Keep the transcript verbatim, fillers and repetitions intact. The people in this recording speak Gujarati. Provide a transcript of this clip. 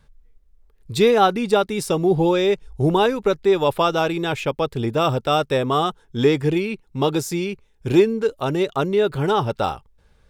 જે આદિજાતિ સમૂહોએ હુમાયુ પ્રત્યે વફાદારીના શપથ લીધા હતા તેમાં લેઘરી, મગસી, રીન્દ અને અન્ય ઘણા હતા.